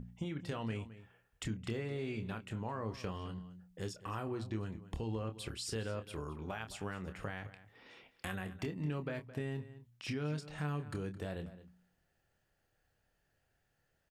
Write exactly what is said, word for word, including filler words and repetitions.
He would tell me, today, not tomorrow, Sean, as I was doing pull-ups or sit-ups or laps around the track. And I didn't know back then just how good that